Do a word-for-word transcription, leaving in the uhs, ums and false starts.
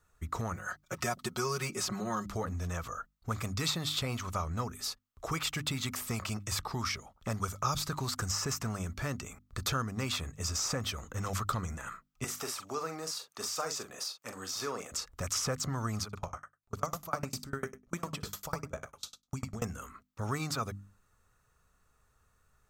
Corner, adaptability is more important than ever. When conditions change without notice, quick strategic thinking is crucial, and with obstacles consistently impending, determination is essential in overcoming them. It's this willingness, decisiveness, and resilience that sets Marines apart. With our fighting spirit, we don't just fight battles, we win them. Marines are the